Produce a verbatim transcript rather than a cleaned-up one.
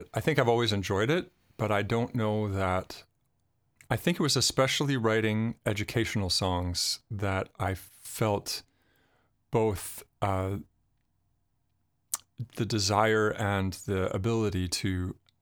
I think I've always enjoyed it, but I don't know that... I think it was especially writing educational songs that I felt both uh, the desire and the ability to